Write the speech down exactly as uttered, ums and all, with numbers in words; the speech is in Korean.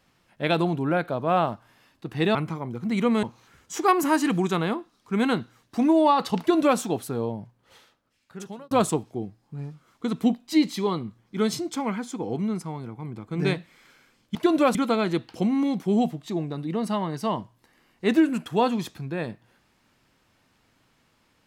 애가 너무 놀랄까봐 또 배려 많다고 합니다. 근데 이러면 수감 사실을 모르잖아요. 그러면은 부모와 접견도 할 수가 없어요. 그렇죠. 전화도 할 수 없고. 네. 그래서 복지 지원 이런 신청을 할 수가 없는 상황이라고 합니다. 근데 네. 입견도 할 수 이러다가 이제 법무보호복지공단도 이런 상황에서 애들 좀 도와주고 싶은데